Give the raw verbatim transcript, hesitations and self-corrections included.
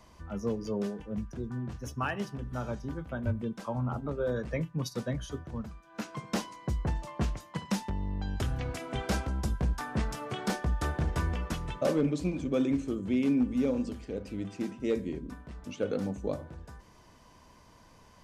Also so, und das meine ich mit Narrative verändern. Wir brauchen andere Denkmuster, Denkstrukturen. Aber wir müssen uns überlegen, für wen wir unsere Kreativität hergeben. Und stellt euch mal vor,